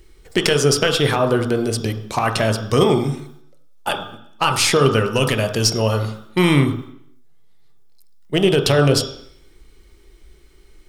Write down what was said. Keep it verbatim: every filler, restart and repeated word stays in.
Because especially how there's been this big podcast boom, I, I'm sure they're looking at this going, hmm, we need to turn this